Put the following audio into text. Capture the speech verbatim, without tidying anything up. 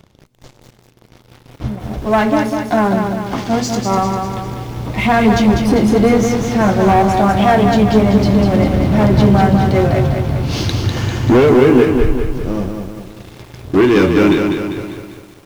Well, I guess, um, first of all, how did you, since it is kind of a lost art, how did you get into doing it? How did you learn to do it? Well, really, uh, really I've done it